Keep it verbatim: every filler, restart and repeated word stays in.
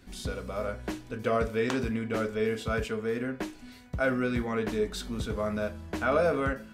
said about it. The Darth Vader, the new Darth Vader, Sideshow Vader. I really want to do exclusive on that. However,